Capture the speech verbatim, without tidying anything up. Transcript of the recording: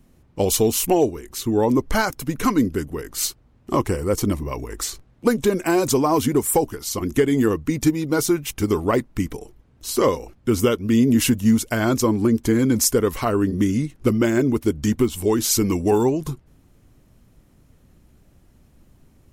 Also small wigs who are on the path to becoming bigwigs. Okay, that's enough about wigs. LinkedIn Ads allows you to focus on getting your B two B message to the right people. So, does that mean you should use ads on LinkedIn instead of hiring me, the man with the deepest voice in the world?